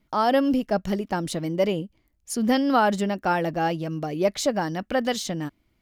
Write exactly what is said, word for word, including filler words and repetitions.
ಆರಂಭಿಕ ಫಲಿತಾಂಶವೆಂದರೆ ಸುಧನ್ವಾರ್ಜುನ ಕಾಳಗ ಎಂಬ ಯಕ್ಷಗಾನ ಪ್ರದರ್ಶನ.